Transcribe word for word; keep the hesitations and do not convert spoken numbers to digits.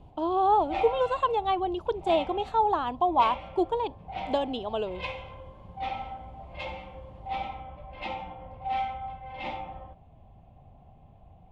เออกูไม่รู้จะทำยังไงวันนี้คุณเจก็ไม่เข้าร้านปะวะกูก็เลยเดินหนีออกมาเลย